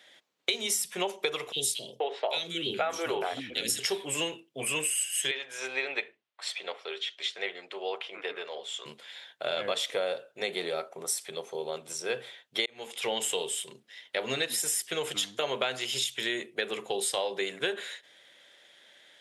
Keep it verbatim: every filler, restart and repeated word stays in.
En iyi spin-off Better Call Saul. Ben böyle olmuş. Ben böyle olmuş. Yani mesela çok uzun uzun süreli dizilerin de spin-off'ları çıktı. İşte ne bileyim The Walking Dead'in olsun. Evet. Başka ne geliyor aklına spin-off olan dizi? Game of Thrones olsun. Ya bunların hepsi spin-off'u çıktı ama bence hiçbiri Better Call Saul değildi.